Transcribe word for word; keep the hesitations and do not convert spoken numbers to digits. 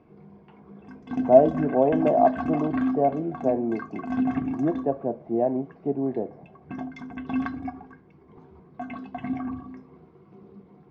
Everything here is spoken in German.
Weil die Räume absolut steril sein müssen, wird der Verzehr nicht geduldet.